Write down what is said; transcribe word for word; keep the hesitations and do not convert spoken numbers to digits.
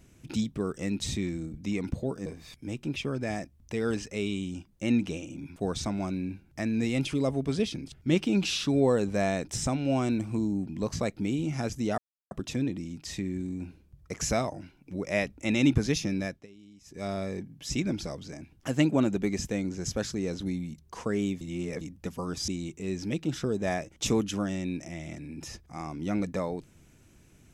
deeper into the importance of making sure that there is a end game for someone in the entry-level positions. Making sure that someone who looks like me has the opportunity to excel at in any position that they uh, see themselves in. I think one of the biggest things, especially as we crave the diversity, is making sure that children and um, young adults